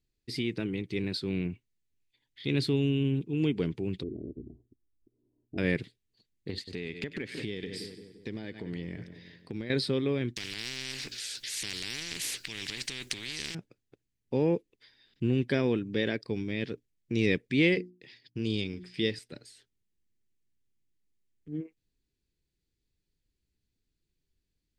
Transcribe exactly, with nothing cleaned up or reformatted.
Sí, también tienes un, tienes un, un muy buen punto. A ver, este, ¿qué prefieres? Tema de comida. ¿Comer solo empanadas saladas por el resto de tu vida? ¿O nunca volver a comer ni de pie ni en fiestas? Mm,